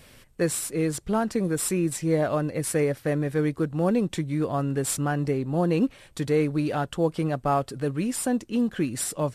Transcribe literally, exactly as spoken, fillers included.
This is Planting the Seeds here on S A F M. A very good morning to you on this Monday morning. Today we are talking about the recent increase of